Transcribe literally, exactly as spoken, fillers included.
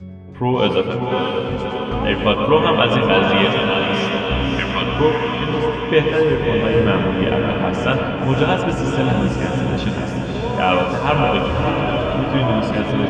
پرو اضافه کنید. ایرپاد پرو هم از این قضیه نیست. ایرپاد پرو بهتر ایرپادهای معمولی اول هستن، مجهز به سیستم نویز کنسلشن هستن. در واقع هر موقع که میتونید نویز کنسلشن